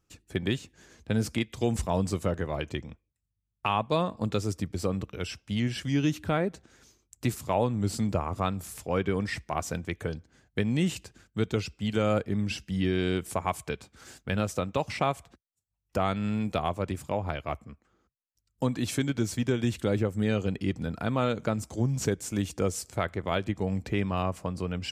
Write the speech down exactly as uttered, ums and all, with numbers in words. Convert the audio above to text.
finde ich, denn es geht darum, Frauen zu vergewaltigen. Aber, und das ist die besondere Spielschwierigkeit, die Frauen müssen daran Freude und Spaß entwickeln. Wenn nicht, wird der Spieler im Spiel verhaftet. Wenn er es dann doch schafft, dann darf er die Frau heiraten. Und ich finde das widerlich gleich auf mehreren Ebenen. Einmal ganz grundsätzlich das Vergewaltigung Thema von so einem